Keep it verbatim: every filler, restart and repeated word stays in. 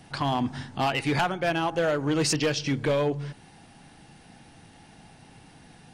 com. Uh, if you haven't been out there, I really suggest you go.